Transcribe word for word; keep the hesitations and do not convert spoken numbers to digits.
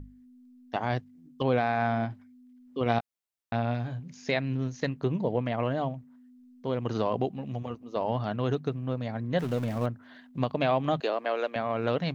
Trời ơi, tôi là tôi là à, sen sen cứng của con mèo luôn đấy không. Tôi là một rổ bụng một, một rổ hả nuôi thú cưng nuôi mèo nhất là nuôi mèo luôn. Mà có mèo ông nó kiểu mèo là mèo lớn hay